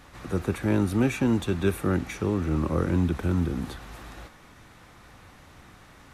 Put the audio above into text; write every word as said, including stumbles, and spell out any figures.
that the transmission to different children are independent.